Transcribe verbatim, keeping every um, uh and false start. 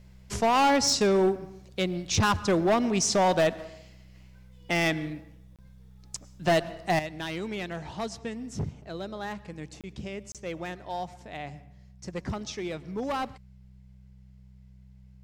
Far, so in chapter one, we saw that um, that uh, Naomi and her husband, Elimelech, and their two kids, they went off uh, to the country of Moab.